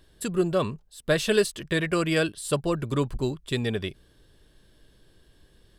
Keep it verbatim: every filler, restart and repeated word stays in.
బృందం specialist territorial support గ్రూప్కు చెందినది.